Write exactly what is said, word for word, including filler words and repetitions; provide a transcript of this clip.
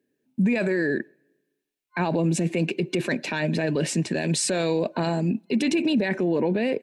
the other albums, I think at different times I listened to them. So um, it did take me back a little bit